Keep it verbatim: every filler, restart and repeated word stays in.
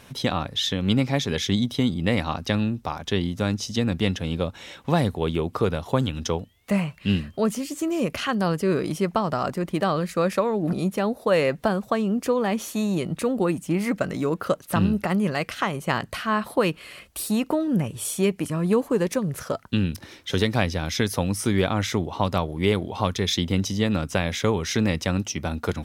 天啊，是明天开始的十一天以内哈、啊，将把这一段期间呢变成一个外国游客的欢迎周。对，嗯，我其实今天也看到了，就有一些报道就提到了说，首尔五迷将会办欢迎周来吸引中国以及日本的游客。咱们赶紧来看一下，它会提供哪些比较优惠的政策。嗯，首先看一下，是从四月二十五号到五月五号这十一天期间呢，在首尔市内将举办各种